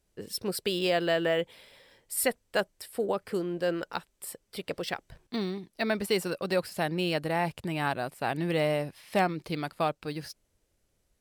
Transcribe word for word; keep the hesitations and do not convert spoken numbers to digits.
små spel eller sätt att få kunden att trycka på köp. Mm. Ja men precis, och det är också så här nedräkningar att så här, nu är det fem timmar kvar på just